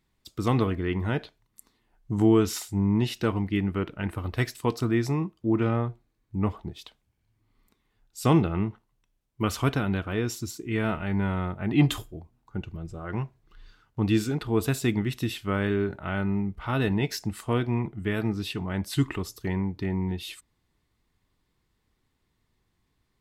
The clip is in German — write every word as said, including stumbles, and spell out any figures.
besondere Gelegenheit, wo es nicht darum gehen wird, einfach einen Text vorzulesen oder noch nicht. Sondern, was heute an der Reihe ist, ist eher eine, ein Intro, könnte man sagen. Und dieses Intro ist deswegen wichtig, weil ein paar der nächsten Folgen werden sich um einen Zyklus drehen, den ich